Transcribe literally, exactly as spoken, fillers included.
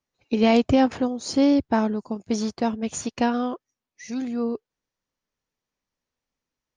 Il a été influencé par le compositeur mexicain Julio.